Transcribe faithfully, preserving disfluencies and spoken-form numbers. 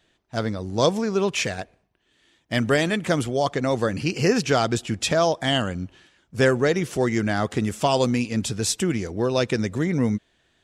having a lovely little chat, and Brandon comes walking over, and he his job is to tell Aaron, they're ready for you now. Can you follow me into the studio? We're like in the green room.